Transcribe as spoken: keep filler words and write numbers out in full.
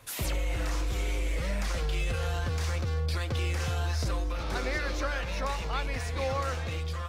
I'm here to try and trump Jaime score.